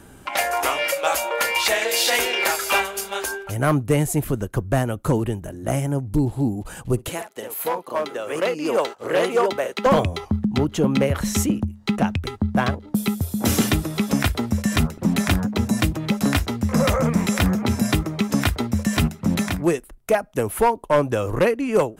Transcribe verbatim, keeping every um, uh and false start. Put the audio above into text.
And I'm dancing for the Cabana Code in the land of Boohoo with Captain Funk on the radio, Radio Beton. Mucho merci, Capitán. With Captain Funk on the radio.